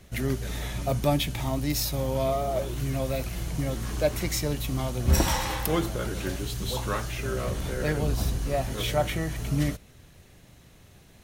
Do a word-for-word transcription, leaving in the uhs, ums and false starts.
Drew a bunch of poundies, so uh, you know that you know that takes the other team out of the race. What was better, Drew? Just the structure out there? It was, yeah, structure, communication.